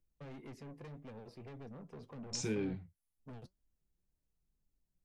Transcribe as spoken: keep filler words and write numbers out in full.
ahí es entre empleados y jefes, ¿no? Entonces, cuando uno Sí, está, uno